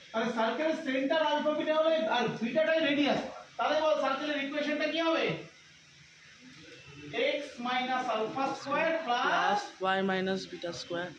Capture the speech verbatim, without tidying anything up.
তাহলে সার্কেলের centre alpha beta হলে আর বিটাটাই রেডিয়াস, তাহলে বল সার্কেলের ইকুয়েশনটা কি হবে? x minus alpha square plus y minus beta square